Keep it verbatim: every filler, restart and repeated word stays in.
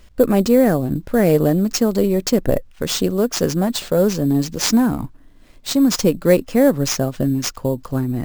But, my dear Ellen, pray lend Matilda your tippet, for she looks as much frozen as the snow. She must take great care of herself in this cold climate.